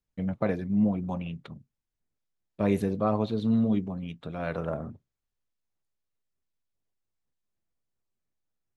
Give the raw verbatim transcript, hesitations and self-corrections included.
que me parece muy bonito. Países Bajos es muy bonito, la verdad.